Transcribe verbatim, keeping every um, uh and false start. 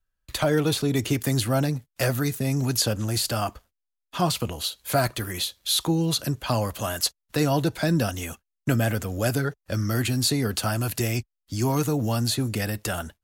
tirelessly to keep things running, everything would suddenly stop. Hospitals, factories, schools, and power plants, they all depend on you. No matter the weather, emergency, or time of day, you're the ones who get it done.